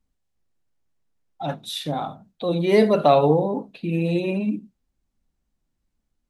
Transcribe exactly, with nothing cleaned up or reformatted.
अच्छा, तो ये बताओ कि